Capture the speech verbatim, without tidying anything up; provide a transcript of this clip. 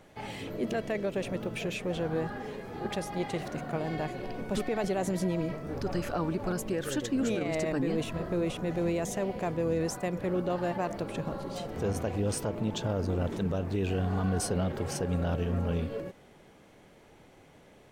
I dlatego żeśmy tu przyszły, żeby uczestniczyć w tych kolędach, pośpiewać razem z nimi. Tutaj w auli po raz pierwszy, czy już Nie, byłyście Panie? byłyśmy, byłyśmy, były jasełka, były występy ludowe, warto przychodzić. To jest taki ostatni czas, tym bardziej, że mamy senatów, seminarium, no i